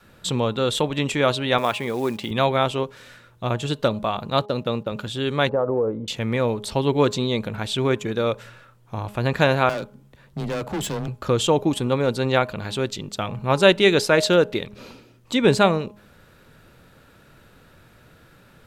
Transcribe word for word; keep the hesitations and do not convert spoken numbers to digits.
什么的收不进去啊，是不是亚马逊有问题？然后我跟他说，呃，就是等吧，然后等等等。可是卖家如果以前没有操作过的经验，可能还是会觉得啊、呃，反正看着他你的库存可售库存都没有增加，可能还是会紧张。然后在第二个塞车的点，基本上